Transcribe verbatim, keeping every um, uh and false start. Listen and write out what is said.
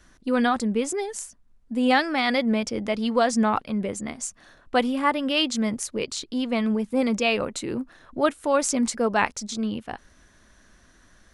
You are not in business? The young man admitted that he was not in business, but he had engagements which, even within a day or two, would force him to go back to Geneva.